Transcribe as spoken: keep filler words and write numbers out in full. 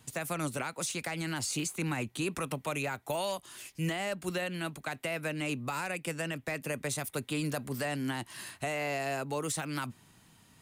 Στέφανος Δράκος είχε κάνει ένα σύστημα εκεί πρωτοποριακό, ναι, που, δεν, που κατέβαινε η μπάρα και δεν επέτρεπε σε αυτοκίνητα που δεν ε, μπορούσαν να